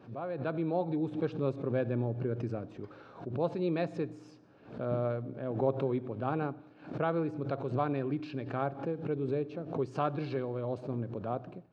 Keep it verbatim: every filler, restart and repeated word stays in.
bave da bi mogli uspešno da sprovedemo privatizaciju. U poslednji mesec, evo gotovo i po dana, pravili smo takozvane lične karte preduzeća koji sadrže ove osnovne podatke.